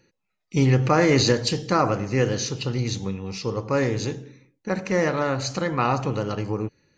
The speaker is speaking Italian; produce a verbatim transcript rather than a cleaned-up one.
Il paese accettava l'idea del socialismo in un solo paese perché era stremato dalla rivoluzione.